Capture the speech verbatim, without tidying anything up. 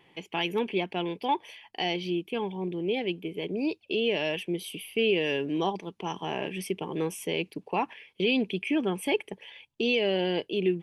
Par exemple, il y a pas longtemps, heu, j'ai été en randonnée avec des amis et heu, je me suis fait, heu, mordre par, heu, je sais pas, un insecte ou quoi. J'ai eu une piqûre d'insecte et heu et le